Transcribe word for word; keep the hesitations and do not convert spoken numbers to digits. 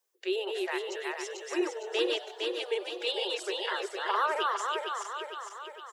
being effective. We need being our bodies.